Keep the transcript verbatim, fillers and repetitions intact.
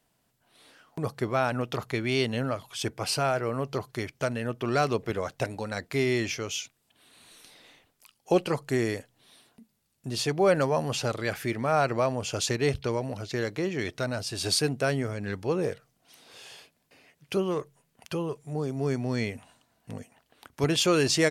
Unos que van, otros que vienen, unos que se pasaron, otros que están en otro lado, pero están con aquellos. Otros que dicen, bueno, vamos a reafirmar, vamos a hacer esto, vamos a hacer aquello, y están hace sesenta años en el poder. Todo, todo muy, muy, muy, muy. Por eso decía